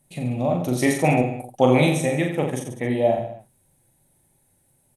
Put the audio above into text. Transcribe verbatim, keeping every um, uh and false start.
que no, entonces como por un incendio creo que escogería